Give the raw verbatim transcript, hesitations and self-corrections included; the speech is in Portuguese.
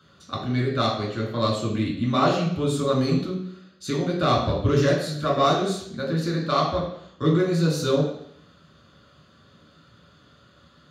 A primeira etapa a gente vai falar sobre imagem e posicionamento. Segunda etapa, projetos e trabalhos. E na terceira etapa, organização